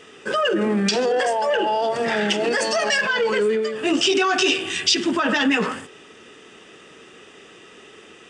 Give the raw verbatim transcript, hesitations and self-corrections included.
Destul! Destul! Destul, Mermani! Închide ochii și pupă-l pe al meu!